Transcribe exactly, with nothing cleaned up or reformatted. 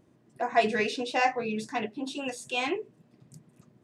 a hydration check where you're just kind of pinching the skin.